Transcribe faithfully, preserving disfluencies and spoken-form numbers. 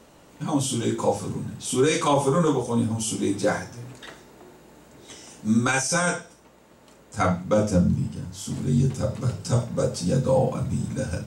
همون سوره کافرونه. سوره کافرون رو بخونی، همون سوره جهده. مسد تبت هم میگن، سوره تبت، تبت یدا ابی لهب